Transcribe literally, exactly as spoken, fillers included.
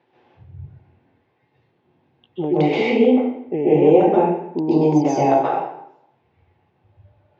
мультфильм лего ниндзяго